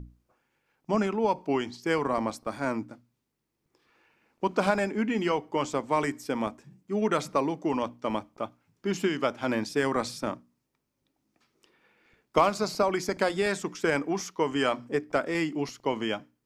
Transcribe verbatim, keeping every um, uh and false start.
Moni luopui seuraamasta häntä. Mutta hänen ydinjoukkoonsa valitsemat, Juudasta lukuun ottamatta, pysyivät hänen seurassaan. Kansassa oli sekä Jeesukseen uskovia että ei-uskovia.